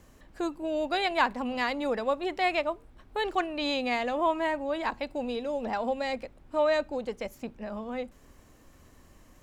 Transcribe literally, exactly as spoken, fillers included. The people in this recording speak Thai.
คือกูก็ยังอยากทำงานอยู่แต่ว่าพี่เต้แกก็เพื่อนคนดีไงแล้วพ่อแม่กูก็อยากให้กูมีลูกแล้วพ่อแม่พ่อแม่กูจะเจ็ดสิบแล้วเฮ้ย